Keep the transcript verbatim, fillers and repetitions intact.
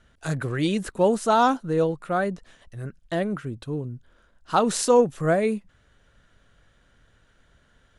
"Agreed, quotha?" they all cried, in an angry tone. "How so, pray?"